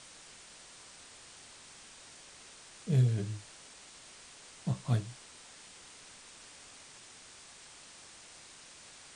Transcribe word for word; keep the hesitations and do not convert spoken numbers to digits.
ええ。あ、はい。